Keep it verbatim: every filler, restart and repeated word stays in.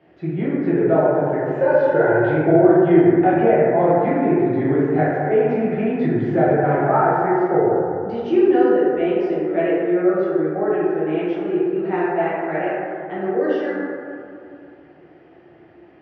to you to develop a success strategy for you. Again, all you need to do is text A T P to seven nine five six four. Did you know that banks and credit bureaus are rewarded financially if you have bad credit? And the worse your